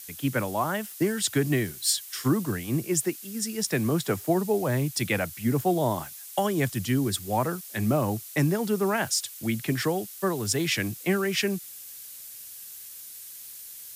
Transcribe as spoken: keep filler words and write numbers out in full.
To keep it alive, there's good news. TruGreen is the easiest and most affordable way to get a beautiful lawn. All you have to do is water and mow, and they'll do the rest. Weed control, fertilization, aeration.